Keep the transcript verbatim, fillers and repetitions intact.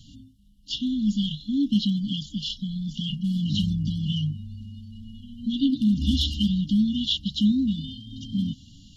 چه نظرها به جان از اشواز دربار جان دارم، من این آتش فریدارش به جانم.